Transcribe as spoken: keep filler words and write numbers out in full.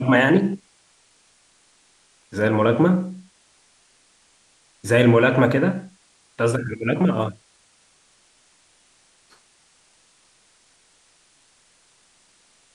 ملاكمة يعني. زي الملاكمة. زي الملاكمة كده. أنت قصدك على الملاكمة اه.